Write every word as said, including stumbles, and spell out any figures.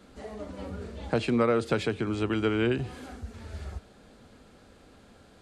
Həkimlərə öz təşəkkürümüzü bildiririk.